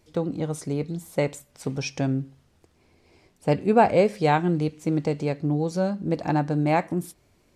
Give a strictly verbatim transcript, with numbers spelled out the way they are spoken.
Richtung ihres Lebens selbst zu bestimmen. Seit über elf Jahren lebt sie mit der Diagnose mit einer bemerkenswerten